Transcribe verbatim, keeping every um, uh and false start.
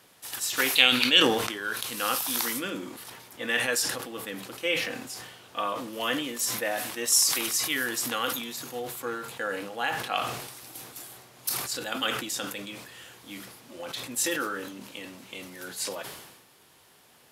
straight down the middle here cannot be removed, and that has a couple of implications. Uh, one is that this space here is not usable for carrying a laptop. So that might be something you, you want to consider in, in, in your selection.